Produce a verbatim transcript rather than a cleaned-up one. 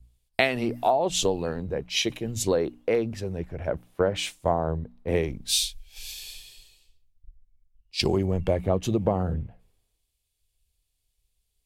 And he also learned that chickens lay eggs and they could have fresh farm eggs. Joey went back out to the barn.